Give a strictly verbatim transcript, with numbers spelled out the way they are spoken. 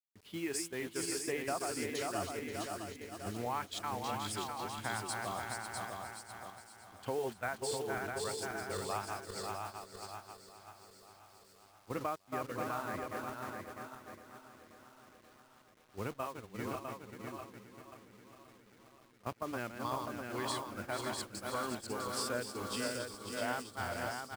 The key is they just stayed up to each other and watched how Jesus was passed by. Told that story the rest of their lives. What about the other nine? What about you? Up on that mountain, a voice from the heavens confirms what was said when Jesus was baptized.